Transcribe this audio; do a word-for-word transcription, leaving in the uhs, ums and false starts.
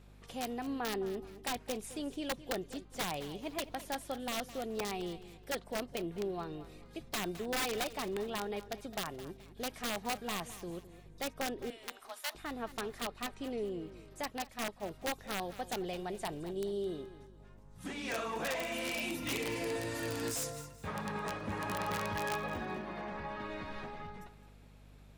แคนน้ำมันกลายเป็นสิ่งที่รบกวนจิตใจเฮ็ดให้ประชาชนลาวส่วนใหญ่เกิดความเป็นห่วงติดตามด้วยรายการเมืองลาวในปัจจุบันและข่าวฮอบล่าสุดแต่ก่อนอื่นขอท่านรับฟังข่าวภาคที่หนึ่งจากนักข่าวของพวกเขาประจำแรงวันจันทร์มื้อนี้ วี โอ เอ News